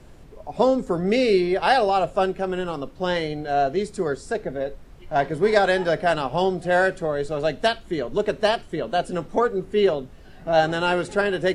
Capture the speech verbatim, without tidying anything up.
home for me, I had a lot of fun coming in on the plane. Uh, these two are sick of it because uh, we got into kind of home territory. So I was like, that field, look at that field. That's an important field. Uh, and then I was trying to take